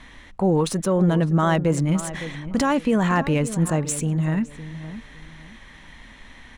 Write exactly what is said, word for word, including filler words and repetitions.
Of course, it's all none of my business, but I feel happier since I've seen her.